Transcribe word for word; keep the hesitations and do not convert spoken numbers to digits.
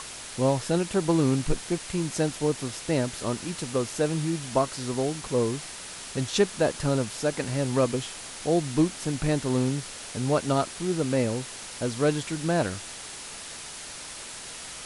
Well, Senator Balloon put fifteen cents worth of stamps on each of those seven huge boxes of old clothes, and shipped that ton of second-hand rubbish, old boots and pantaloons, and what not through the mails as registered matter.